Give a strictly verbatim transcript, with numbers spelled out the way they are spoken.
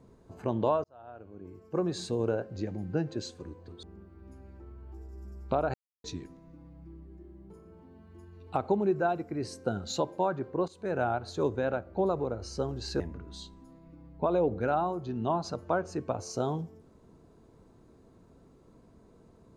frondosa árvore, promissora de abundantes frutos. Para refletir, a comunidade cristã só pode prosperar se houver a colaboração de seus membros. Qual é o grau de nossa participação